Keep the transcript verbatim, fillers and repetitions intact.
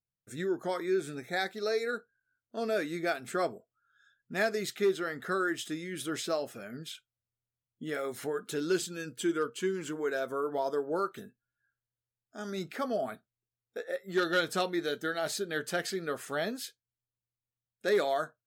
If you were caught using the calculator, oh no, you got in trouble. Now these kids are encouraged to use their cell phones, you know, for to listen to their tunes or whatever while they're working. I mean, come on. You're going to tell me that they're not sitting there texting their friends? They are.